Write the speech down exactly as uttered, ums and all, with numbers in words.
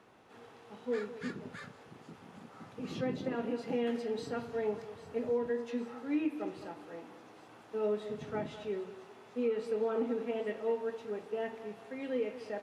a holy people. He stretched out his hands in suffering in order to free from suffering those who trust you. He is the one who handed over to a death you freely accepted